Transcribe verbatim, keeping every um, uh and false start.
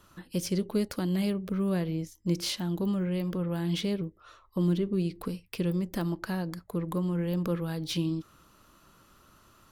ekirikwetwa Nile Breweries nikishangwa omu rurembo rwa Njeru omuri Bwikwe kilomita mukaaga kuruga omu rurembo rwa Jinja.